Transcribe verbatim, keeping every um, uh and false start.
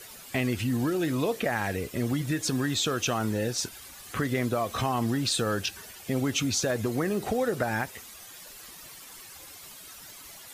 And if you really look at it, and we did some research on this, pregame dot com research, in which we said the winning quarterback